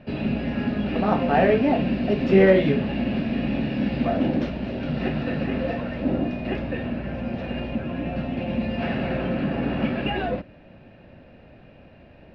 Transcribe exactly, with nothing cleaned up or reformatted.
Come on, fire again. I dare you.